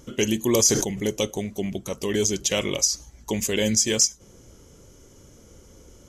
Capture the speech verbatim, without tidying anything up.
La película se completa con convocatorias de charlas, conferencias